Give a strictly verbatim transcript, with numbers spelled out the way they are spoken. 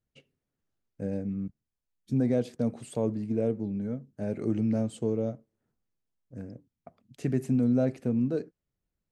Ee, içinde gerçekten kutsal bilgiler bulunuyor. Eğer ölümden sonra e, Tibet'in Ölüler kitabında